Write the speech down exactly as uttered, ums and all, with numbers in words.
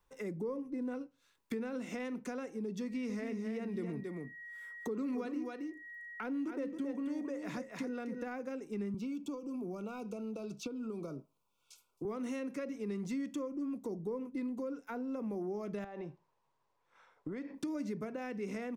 e gonɗinal pinal hen kala ina jogii hen yiyande mum ko ɗum waɗi anduɓe tugnuɓe e hakkillantagal ina jiito ɗum wona gandal cellungal won hen kadi ina jiito ɗum ko gonɗingol Allah mo woodani wittoji baɗaɗi hen